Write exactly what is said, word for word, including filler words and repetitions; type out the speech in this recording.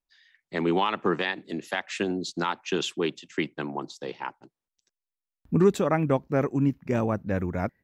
And we want to prevent infections, not just wait to treat them once they happen. Menurut seorang dokter unit gawat darurat,